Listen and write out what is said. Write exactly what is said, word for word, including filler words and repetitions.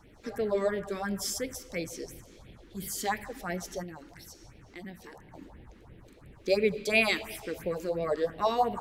But the Lord had gone six paces. He sacrificed an ox and a fatling. David danced before the Lord, and all the